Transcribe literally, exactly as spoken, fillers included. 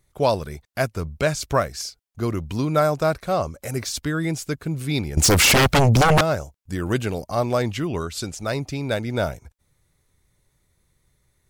Quality at the best price. Go to Blue Nile dot com and experience the convenience of shopping Blue Nile, the original online jeweler since nineteen ninety-nine.